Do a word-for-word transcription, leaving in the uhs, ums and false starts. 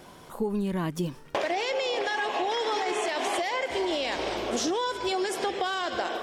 Верховній Раді. Премії нараховувалися в серпні, в жовтні, в листопаді.